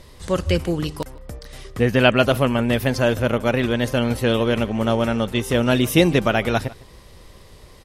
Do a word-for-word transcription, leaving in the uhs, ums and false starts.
transporte público. Desde la plataforma en defensa del ferrocarril ven este anuncio del Gobierno como una buena noticia, un aliciente para que la gente